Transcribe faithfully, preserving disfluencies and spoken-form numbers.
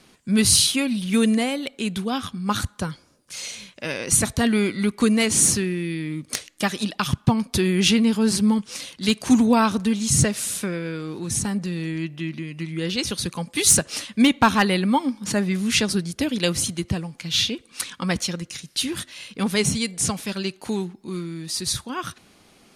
Monsieur Lionel Édouard Martin. Euh, certains le, le connaissent euh, car il arpente euh, généreusement les couloirs de l'I C E F euh, au sein de, de, de, de l'U A G sur ce campus. Mais parallèlement, savez-vous, chers auditeurs, il a aussi des talents cachés en matière d'écriture. Et on va essayer de s'en faire l'écho euh, ce soir.